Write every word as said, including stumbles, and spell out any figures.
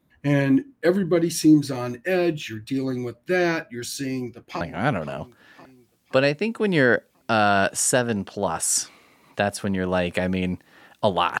And everybody seems on edge. You're dealing with that. You're seeing the pop. I don't know. But I think when you're uh, seven plus, that's when you're like, I mean, a lot.